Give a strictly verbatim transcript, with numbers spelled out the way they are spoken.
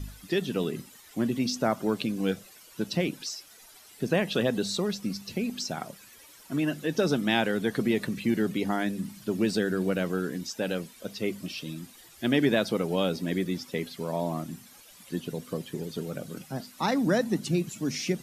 digitally? When did he stop working with the tapes? Because they actually had to source these tapes out. I mean, it, it doesn't matter. There could be a computer behind the wizard or whatever instead of a tape machine. And maybe that's what it was. Maybe these tapes were all on Digital Pro Tools or whatever. I, I read the tapes were shipped